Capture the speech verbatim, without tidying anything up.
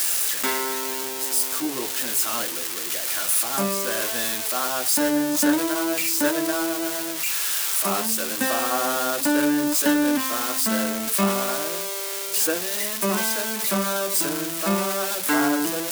It's a cool little pentatonic lick where you got kind of five, seven, five, seven, seven, nine, seven, nine, five, seven, five, seven, seven, five, seven, five, seven, five, seven, five, seven, five, five, seven,